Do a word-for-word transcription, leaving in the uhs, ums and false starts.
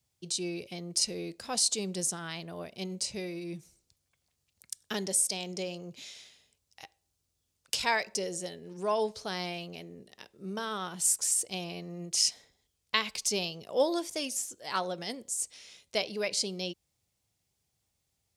you into costume design or into understanding characters and role playing and masks and acting, all of these elements that you actually need.